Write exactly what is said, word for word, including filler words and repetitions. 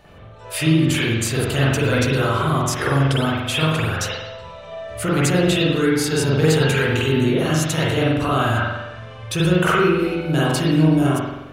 Few treats have captivated our hearts quite like chocolate. From its ancient roots as a bitter drink in the Aztec Empire, to the creamy melt in your mouth